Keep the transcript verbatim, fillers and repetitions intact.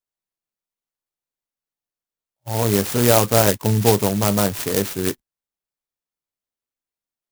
哦，也是要在工作中慢慢学习。